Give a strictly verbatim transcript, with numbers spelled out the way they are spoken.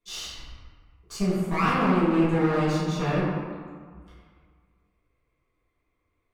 to finally leave the relationship